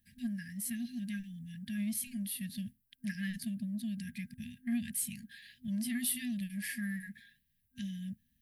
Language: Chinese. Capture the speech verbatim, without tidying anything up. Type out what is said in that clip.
困难消耗掉我们对于兴趣做拿来做工作的这个热情。我们其实需要的是，呃，